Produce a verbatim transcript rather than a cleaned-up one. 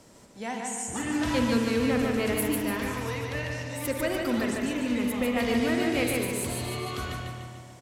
en donde una primera cita se puede convertir en una espera de nueve meses.